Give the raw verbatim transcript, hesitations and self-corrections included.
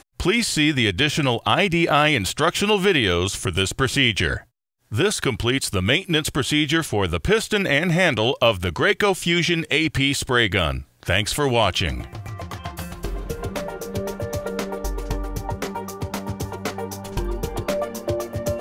Please see the additional I D I instructional videos for this procedure. This completes the maintenance procedure for the piston and handle of the Graco Fusion A P spray gun. Thanks for watching.